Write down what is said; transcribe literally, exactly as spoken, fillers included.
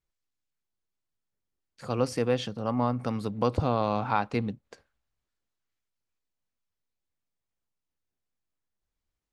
خلاص يا باشا، طالما انت مظبطها هعتمد.